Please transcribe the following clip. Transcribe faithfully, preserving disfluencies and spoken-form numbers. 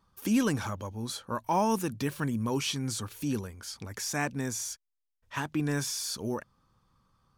Feeling hububbles are all the different emotions or feelings like sadness, happiness, or